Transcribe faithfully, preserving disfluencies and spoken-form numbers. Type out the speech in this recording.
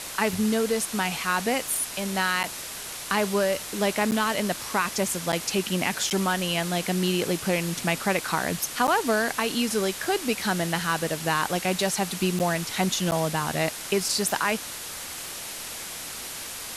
I've noticed my habits in that I would, like, I'm not in the practice of like taking extra money and like immediately putting it into my credit cards. However, I easily could become in the habit of that. Like, I just have to be more intentional about it. It's just that I